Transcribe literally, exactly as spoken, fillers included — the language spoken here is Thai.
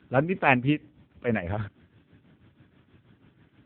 แล้วนี่แฟนพี่ไปไหนครับ